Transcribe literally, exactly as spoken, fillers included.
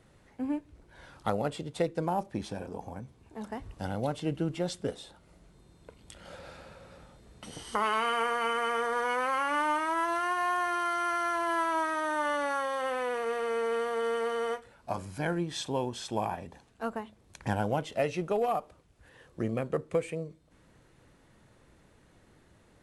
Mm-hmm. I want you to take the mouthpiece out of the horn. Okay. And I want you to do just this. A very slow slide. Okay. And I want you, as you go up, remember pushing